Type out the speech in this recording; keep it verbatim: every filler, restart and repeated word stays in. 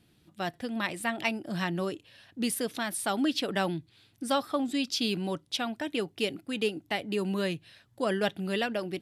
và Thương mại Giang Anh ở Hà Nội bị xử phạt sáu mươi triệu đồng do không duy trì một trong các điều kiện quy định tại Điều mười của Luật Người lao động Việt